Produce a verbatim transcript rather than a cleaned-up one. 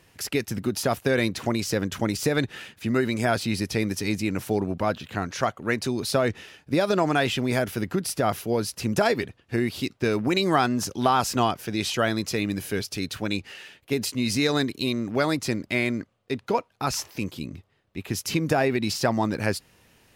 Let's get to the good stuff. thirteen twenty-seven twenty-seven. If you're moving house, use a team that's easy and affordable budget current truck rental. So the other nomination we had for the good stuff was Tim David, who hit the winning runs last night for the Australian team in the first T twenty against New Zealand in Wellington. And it got us thinking, because Tim David is someone that has